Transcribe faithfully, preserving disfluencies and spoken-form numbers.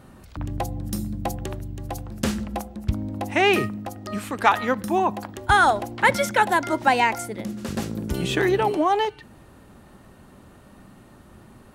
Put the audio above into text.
Hey, you forgot your book. Oh, I just got that book by accident. You sure you don't want it?